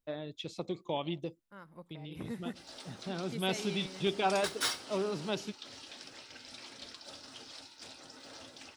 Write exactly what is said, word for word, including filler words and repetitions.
eh, c'è stato il Covid, ah, ok. Quindi ho, sm- ho smesso sei... di giocare, ho smesso